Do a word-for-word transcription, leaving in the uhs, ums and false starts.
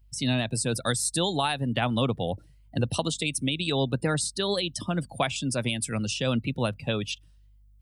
sixty-nine episodes are still live and downloadable, and the published dates may be old, but there are still a ton of questions I've answered on the show and people I've coached